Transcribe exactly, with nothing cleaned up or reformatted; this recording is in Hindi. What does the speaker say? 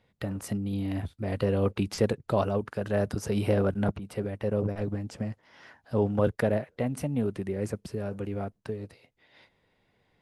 टेंशन नहीं है, बैठे रहो। टीचर कॉल आउट कर रहा है तो सही है, वरना पीछे बैठे रहो बैक बेंच में, होमवर्क करा है। टेंशन नहीं होती थी भाई, सबसे ज़्यादा बड़ी बात तो ये थी।